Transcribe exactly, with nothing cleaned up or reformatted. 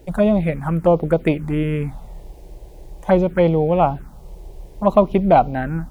เขายังเห็นทำตัวปกติดีใครจะไปรู้ล่ะว่าเขาคิดแบบนั้น